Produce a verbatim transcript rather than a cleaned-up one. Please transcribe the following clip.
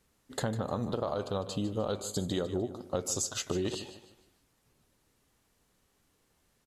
Keine andere Alternative als den Dialog, als das Gespräch?